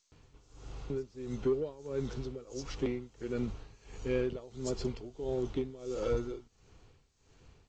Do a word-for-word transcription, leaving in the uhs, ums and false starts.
Wenn Sie im Büro arbeiten, können Sie mal aufstehen, können äh, laufen mal zum Drucker, gehen mal äh,